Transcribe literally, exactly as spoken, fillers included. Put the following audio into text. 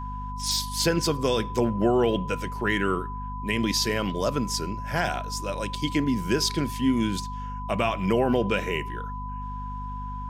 sense of the like the world that the creator, namely Sam Levinson, has. That like he can be this confused about normal behavior.